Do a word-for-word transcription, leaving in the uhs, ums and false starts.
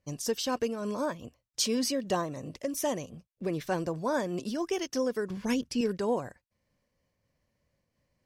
of shopping online. Choose your diamond and setting. When you find the one, you'll get it delivered right to your door.